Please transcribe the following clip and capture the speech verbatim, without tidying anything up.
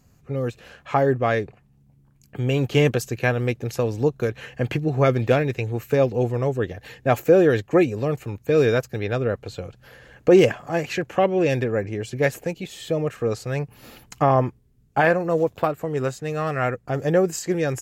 entrepreneurs hired by main campus to kind of make themselves look good, and people who haven't done anything, who failed over and over again. Now, failure is great. You learn from failure. That's going to be another episode. But yeah, I should probably end it right here. So guys, thank you so much for listening. Um, I don't know what platform you're listening on. Or I, I know this is going to be on